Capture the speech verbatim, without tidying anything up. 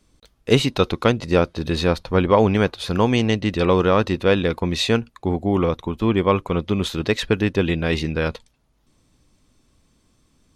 Esitatud kandidaatide seast valib aunimetusse nominendid ja laureaadid välja komisjon, kuhu kuuluvad kultuurivaldkonna tunnustatud eksperdid ja linnaesindajad.